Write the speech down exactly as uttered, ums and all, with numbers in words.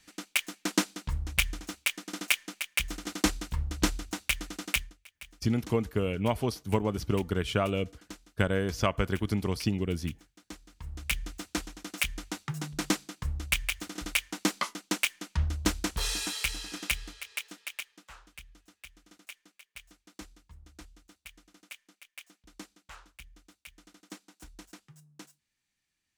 Ținând cont că nu a fost vorba despre o greșeală care s-a petrecut într-o singură zi.